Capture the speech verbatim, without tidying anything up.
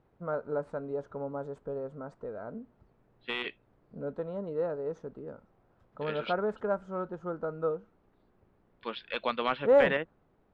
las sandías como más esperes más te dan. Sí. No tenía ni idea de eso, tío. Como eso en el Harvest Craft solo te sueltan dos. Pues eh, cuanto más esperes...